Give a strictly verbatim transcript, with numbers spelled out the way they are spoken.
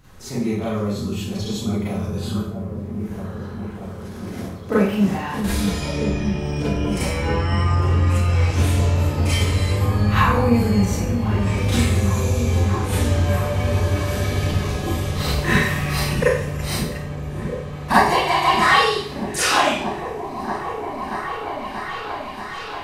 It's going to be a better resolution. That's just my gut. This is what Breaking Bad. How are we ever going to say goodbye?